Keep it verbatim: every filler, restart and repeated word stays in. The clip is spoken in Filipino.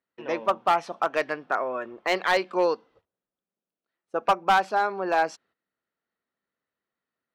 like pagpasok agad ng taon. And I quote, sa pagbasa mula sa